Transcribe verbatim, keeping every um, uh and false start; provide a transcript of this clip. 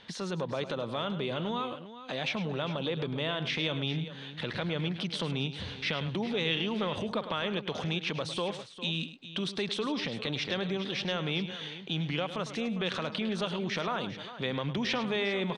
הכנס הזה בבית הלבן בינואר, היה שם אולם מלא במאה אנשי ימין, חלקם ימין קיצוני, שעמדו והריעו ומחאו כפיים לתוכנית שבסוף היא two state solution, כן, היא שתי מדינות לשני עמים, עם בירה פלסטינית בחלקים ממזרח ירושלים, והם עמדו שם ומחאו